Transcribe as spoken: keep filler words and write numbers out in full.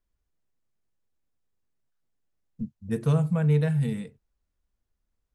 De todas maneras, eh,